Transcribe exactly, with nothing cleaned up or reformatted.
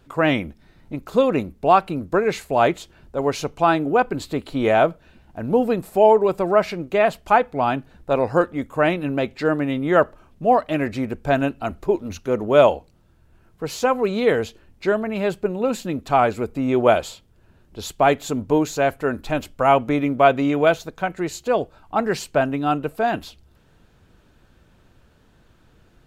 Ukraine, including blocking British flights that were supplying weapons to Kiev and moving forward with a Russian gas pipeline that'll hurt Ukraine and make Germany and Europe more energy dependent on Putin's goodwill. For several years, Germany has been loosening ties with the U S. Despite some boosts after intense browbeating by the U S, the country is still underspending on defense.